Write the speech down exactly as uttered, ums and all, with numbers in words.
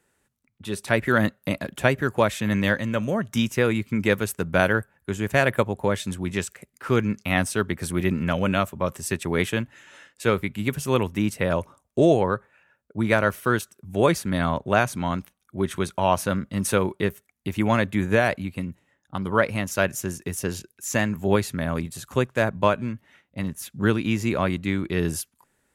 just type your type your question in there, and the more detail you can give us, the better, because we've had a couple questions we just couldn't answer because we didn't know enough about the situation. So if you could give us a little detail, or we got our first voicemail last month, which was awesome. And so if if you want to do that, you can, on the right-hand side, it says it says send voicemail. You just click that button, and it's really easy. All you do is